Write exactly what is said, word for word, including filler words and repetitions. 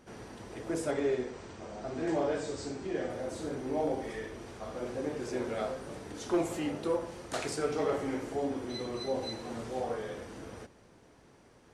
E questa che andremo adesso a sentire è una canzone di un uomo che apparentemente sembra sconfitto, ma che se la gioca fino in fondo, fino dove può, fino come può.